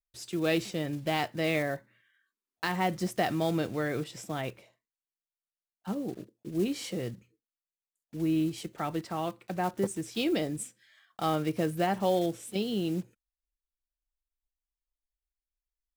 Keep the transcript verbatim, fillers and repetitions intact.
situation that there, I had just that moment where it was just like, oh, we should, we should probably talk about this as humans, um, because that whole scene,